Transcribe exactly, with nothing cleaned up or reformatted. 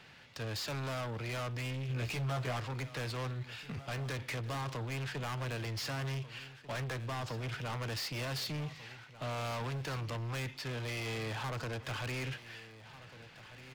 تسلى ورياضي، لكن ما بيعرفوك انت زول عندك باع طويل في العمل الانساني وعندك باع طويل في العمل السياسي، آه وانت انضميت لحركة التحرير